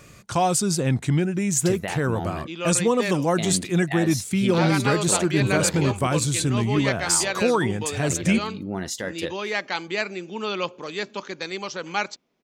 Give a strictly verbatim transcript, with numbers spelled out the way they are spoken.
causes and communities they care about. As one of the largest integrated fee-only registered investment advisors in the U S, Corient has deep... You want to start to...